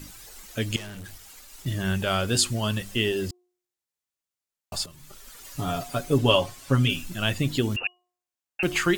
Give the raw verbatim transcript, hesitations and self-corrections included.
again, and uh, this one is awesome. Uh, well, for me, and I think you'll enjoy a treat.